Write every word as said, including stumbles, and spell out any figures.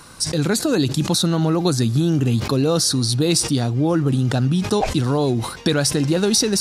El resto del equipo son homólogos de Jean Grey, Colossus, Bestia, Wolverine, Gambito y Rogue, pero hasta el día de hoy se